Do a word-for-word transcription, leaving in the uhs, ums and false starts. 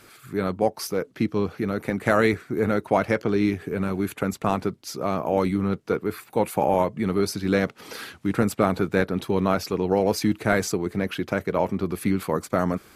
you know, box that people, you know, can carry, you know, quite happily. You know, we've transplanted uh, our unit that we've got for our university lab. We transplanted that into a nice little roller suitcase so we can actually take it out into the field for experiment.